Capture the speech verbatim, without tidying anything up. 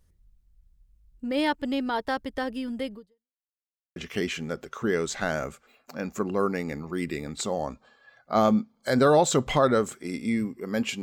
में अपने माता पिता गी उं'दे गुजरने education that the Creos have, and for learning and reading and so on. Um, and they're also part of, you mentioned